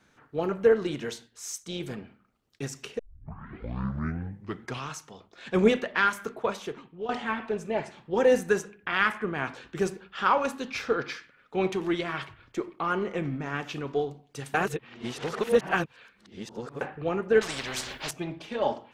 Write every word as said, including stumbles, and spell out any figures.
One of their leaders, Stephen, is killed. The gospel. And we have to ask the question, what happens next? What is this aftermath? Because how is the church going to react to unimaginable difficulties? One of their leaders has been killed.